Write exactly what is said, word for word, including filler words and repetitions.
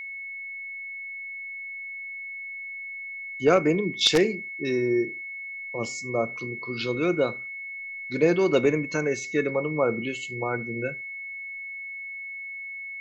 Ya benim şey e, aslında aklımı kurcalıyor da Güneydoğu'da benim bir tane eski elemanım var biliyorsun Mardin'de.